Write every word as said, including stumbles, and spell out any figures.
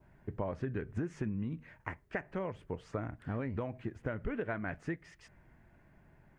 est passé de dix virgule cinq à quatorze pour cent. Ah oui. Donc, c'est un peu dramatique ce qui